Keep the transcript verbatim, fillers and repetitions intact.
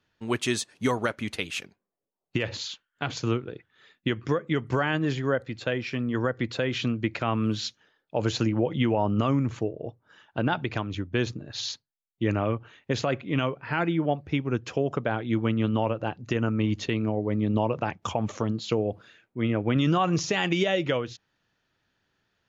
which is your reputation. Yes, absolutely. Your your brand is your reputation. Your reputation becomes obviously what you are known for, and that becomes your business. You know, it's like, you know, how do you want people to talk about you when you're not at that dinner meeting or when you're not at that conference or when, you know, when you're not in San Diego? It's